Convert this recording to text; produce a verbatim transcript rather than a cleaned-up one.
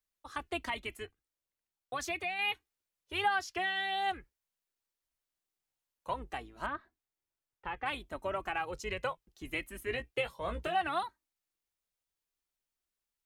貼って解決。教えてひろしくん。今回は高いところから落ちると気絶するって本当なの？